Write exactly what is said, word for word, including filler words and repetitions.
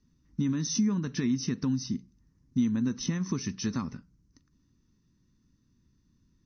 你们需用的这一切东西，你们的天父是知道的。